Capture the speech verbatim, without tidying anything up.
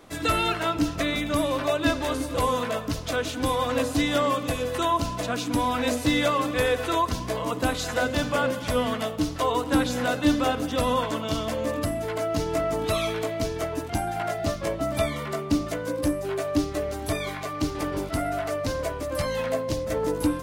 دارم ای نوگل بستانم، چشمان سیاه تو، چشمان سیاه تو، آتش زده بر جانم، آتش زده بر جانم.